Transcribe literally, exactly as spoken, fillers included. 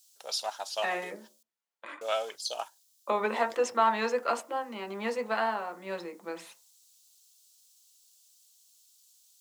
بسمعها الصراحة ايوه حلوة أوي الصراحة. وبتحب تسمع ميوزك اصلا؟ يعني ميوزك بقى ميوزك بس.